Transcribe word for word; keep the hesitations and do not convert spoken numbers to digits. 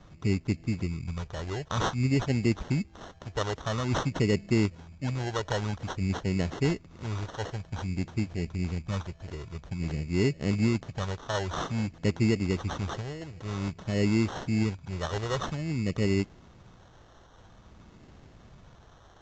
che, che chiudono di tayo. Asli son detri, para kala aussi que une euro bataillon qui s'est mis sur le marché, je crois qu'on peut détruire qui a été mis en place depuis le premier janvier. Un lieu qui permettra aussi d'accueillir des associations, de travailler sur la rénovation du matériel